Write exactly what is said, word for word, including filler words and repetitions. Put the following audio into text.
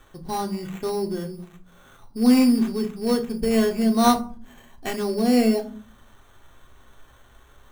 upon his shoulders, wings which were to bear him up and away